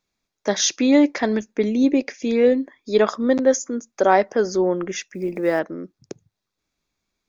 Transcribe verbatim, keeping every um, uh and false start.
Das Spiel kann mit beliebig vielen, jedoch mindestens drei Personen gespielt werden.